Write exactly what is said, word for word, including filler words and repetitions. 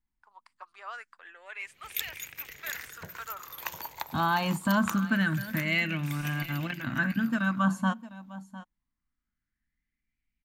como que cambiaba de colores, no sé, así súper, súper horrible. Ay, estaba súper enferma. Bueno, a mí nunca me ha pasado.